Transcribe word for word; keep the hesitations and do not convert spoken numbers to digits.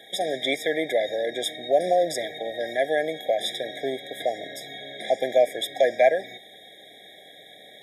On the G thirty driver are just one more example of our never-ending quest to improve performance, helping golfers play better,